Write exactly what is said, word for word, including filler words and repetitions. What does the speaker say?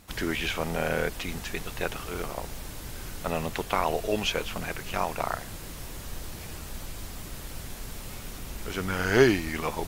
Factuurtjes van uh, tien, twintig, dertig euro. En dan een totale omzet van heb ik jou daar. Dat is een hele hoop